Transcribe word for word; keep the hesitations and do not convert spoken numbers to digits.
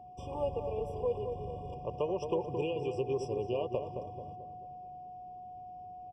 Чего это происходит? От того, что грязью забился радиатор.